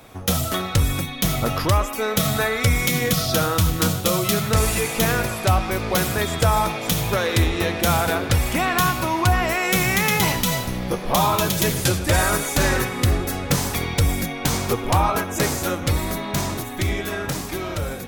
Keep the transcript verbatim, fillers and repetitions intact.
Across the nation, though you know you can't stop it when they start to pray, you gotta get out the way. The politics of dancing, the politics of